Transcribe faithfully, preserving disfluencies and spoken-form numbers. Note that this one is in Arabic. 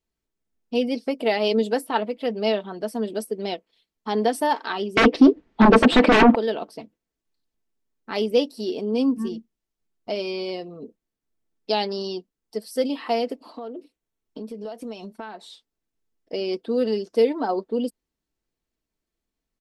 هي دي الفكرة، هي مش بس على فكرة دماغ، هندسة مش بس دماغ، هندسة عايزاكي، هندسة بشكل عام كل الأقسام عايزاكي ان انتي آم، يعني تفصلي حياتك خالص. انتي دلوقتي ما ينفعش آه، طول الترم او طول